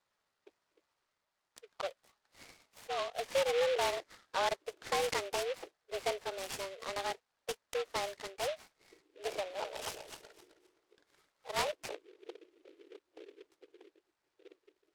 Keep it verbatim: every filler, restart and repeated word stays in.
Okay. So if you remember, our tick file contains this information and our tick two file contains this information. Right?